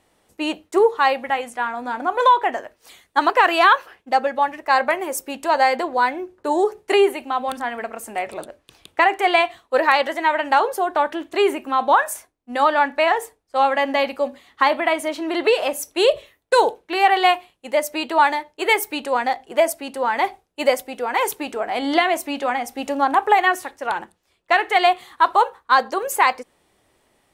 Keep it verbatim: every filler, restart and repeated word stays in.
P two hybridised ആണോ എന്നാണ് നമ്മൾ നോക്കേണ്ടത്. നമുക്കറിയാം double bonded carbon S P two, അതായത് one two three sigma bones ആണ് ഇവിടെ പ്രസന്റ് ആയിട്ടുള്ളത്. കറക്റ്റ് അല്ലേ? ഒരു ഹൈഡ്രജൻ അവിടെ ഉണ്ടാവും. So total three sigma bones, no loan pairs. So അവിടെ എന്തായിരിക്കും? Hybridisation will be S P two. Clear അല്ലേ? ഇത് എസ് പി ടു ആണ്, ഇത് എസ് പി ടു ആണ്, ഇത് എസ് പി ടു ആണ്, ഇത് എസ് പി ടു ആണ്, എസ് പി ടു ആണ്, എല്ലാം എസ് പി ടു ആണ്. എസ് പി ടു എന്ന് പറഞ്ഞാൽ പ്ലാനാർ സ്ട്രക്ചർ ആണ്. കറക്റ്റ് അല്ലേ? അപ്പം അതും സാറ്റി